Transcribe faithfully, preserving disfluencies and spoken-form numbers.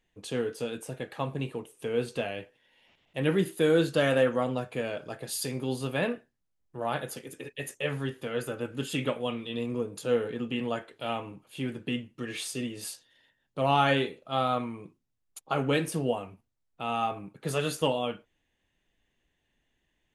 too. It's a it's like a company called Thursday, and every Thursday they run like a like a singles event, right? It's like it's it's every Thursday. They've literally got one in England too. It'll be in like um a few of the big British cities. But I um I went to one um because I just thought I'd